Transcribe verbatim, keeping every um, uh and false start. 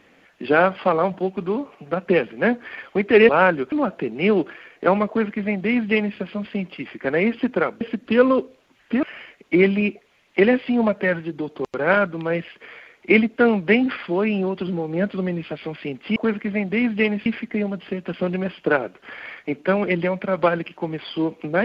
já falar um pouco do, da tese, né? O interesse no Ateneu é uma coisa que vem desde a iniciação científica, né? Esse trabalho, esse pelo, pelo ele, ele é sim uma tese de doutorado, mas ele também foi, em outros momentos, uma iniciação científica, coisa que vem desde a científica e uma dissertação de mestrado. Então, ele é um trabalho que começou na